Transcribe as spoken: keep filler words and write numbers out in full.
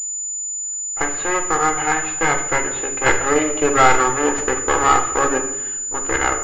پس چرا فقط هشت درصد شرکت‌هایی که برنامه استخدام افراد متنوع